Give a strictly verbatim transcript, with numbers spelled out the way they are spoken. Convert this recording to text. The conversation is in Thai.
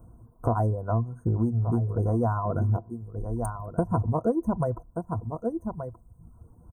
ไกลเนาะก็คือวิ่งวิ่งระยะยาวนะครับวิ่งระยะยาวแล้วถามว่าเอ้ยทำไมแล้วถามว่าเอ้ยทำไม